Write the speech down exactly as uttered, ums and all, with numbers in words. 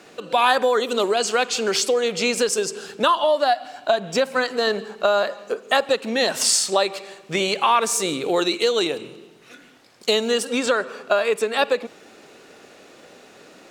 The Bible or even the resurrection or story of Jesus is not all that uh, different than uh, epic myths like the Odyssey or the Iliad. And this, these are, uh, it's an epic